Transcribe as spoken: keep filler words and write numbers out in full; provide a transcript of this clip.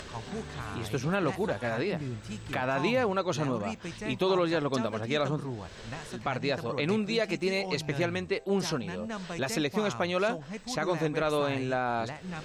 Y esto es una locura cada día. Cada día una cosa nueva. Y todos los días lo contamos. Aquí a las once. Partidazo. En un día que tiene especialmente un sonido. La selección española se ha concentrado en las